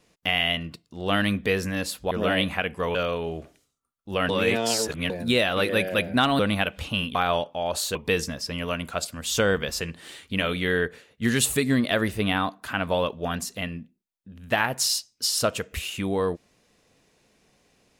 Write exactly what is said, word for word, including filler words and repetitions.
and learning business while right. learning how to grow. So learn lakes. Yeah, and, yeah, like yeah. like like not only learning how to paint while also business, and you're learning customer service, and you know you're you're just figuring everything out kind of all at once, and that's such a pure